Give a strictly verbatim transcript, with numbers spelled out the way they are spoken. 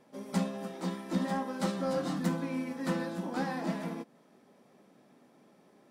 Never supposed to be this way.